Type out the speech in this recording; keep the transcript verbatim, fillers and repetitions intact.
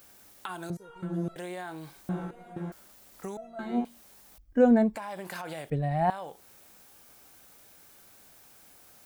อ่านหนังสือพิมพ์หรือยังรู้ไหมเรื่องนั้นกลายเป็นข่าวใหญ่ไปแล้ว